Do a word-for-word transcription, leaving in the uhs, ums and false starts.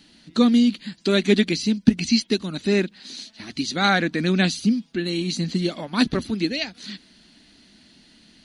cómic, todo aquello que siempre quisiste conocer, atisbar o tener una simple y sencilla o más profunda idea.